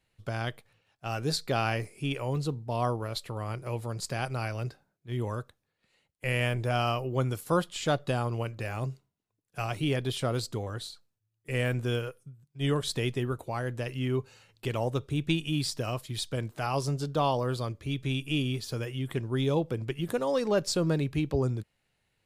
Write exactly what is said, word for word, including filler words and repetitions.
back. Uh, this guy, he owns a bar restaurant over in Staten Island, New York. And uh, when the first shutdown went down, uh, he had to shut his doors. And the New York State, they required that you get all the P P E stuff. You spend thousands of dollars on P P E so that you can reopen. But you can only let so many people in the